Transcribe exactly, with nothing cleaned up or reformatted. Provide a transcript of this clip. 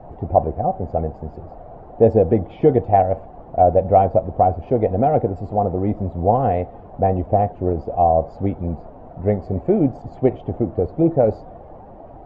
to public health in some instances. There's a big sugar tariff uh, that drives up the price of sugar. In America, this is one of the reasons why manufacturers of sweetened drinks and foods switch to fructose glucose,